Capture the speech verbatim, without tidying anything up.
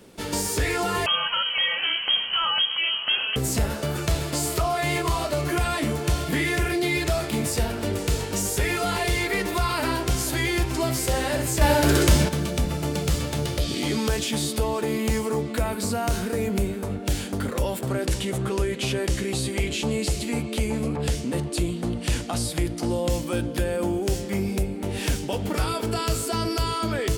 Стоїмо до краю, вірні до кінця, сила і відвага, світло в серцях. І меч історії в руках загримів, кров предків кличе крізь вічність віків. Не тінь, а світло веде у бій, бо правда за нами.